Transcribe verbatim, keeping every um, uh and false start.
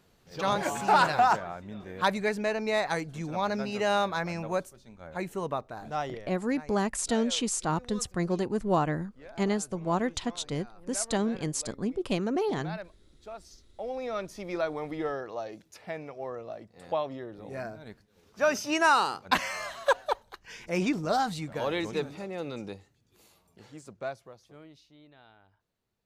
John Cena. Have you guys met him yet? Do you want to meet him? I mean, what's how you feel about that? Not yet. Every black stone she stopped and sprinkled it with water, and as the water touched it, the stone instantly became a man. Just only on T V, like when we were like ten or like twelve years old. Yeah. John Cena. Hey, he loves you guys. 어릴 때 팬이었는데. He's the best wrestler. John Cena.